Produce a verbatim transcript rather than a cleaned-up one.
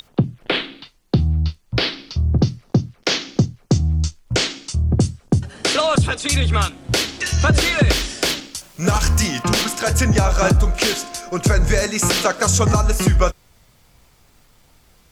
Los, verzieh dich, Mann! Verzieh dich! Nachti, du bist dreizehn Jahre alt und kiffst. Und wenn wir ehrlich sind, sagt das schon alles über